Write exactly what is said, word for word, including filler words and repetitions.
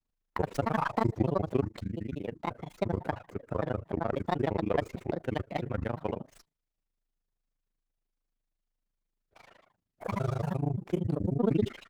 بصراحة الموضوع تركي بحسبها تحت الطيارة تبع إيطاليا ولا بس قلت لك أي مكان خلاص. ممكن نقول